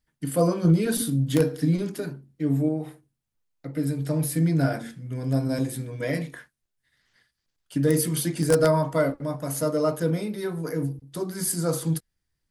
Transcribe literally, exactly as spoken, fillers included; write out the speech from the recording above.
E falando nisso, dia trinta eu vou apresentar um seminário no- na análise numérica, que daí se você quiser dar uma, pa- uma passada lá também, eu, eu- todos esses assuntos